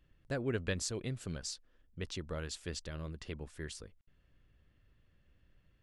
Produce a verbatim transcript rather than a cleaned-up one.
That would have been so infamous. Mitya brought his fist down on the table fiercely.